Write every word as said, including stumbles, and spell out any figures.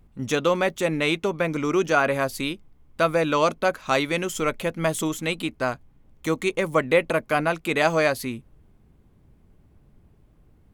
ਜਦੋਂ ਮੈਂ ਚੇਨਈ ਤੋਂ ਬੈਂਗਲੁਰੂ ਜਾ ਰਿਹਾ ਸੀ ਤਾਂ ਵੇਲੋਰ ਤੱਕ ਹਾਈਵੇਅ ਨੂੰ ਸੁਰੱਖਿਅਤ ਮਹਿਸੂਸ ਨਹੀਂ ਕੀਤਾ ਕਿਉਂਕਿ ਇਹ ਵੱਡੇ ਟਰੱਕਾਂ ਨਾਲ ਘਿਰਿਆ ਹੋਇਆ ਸੀ।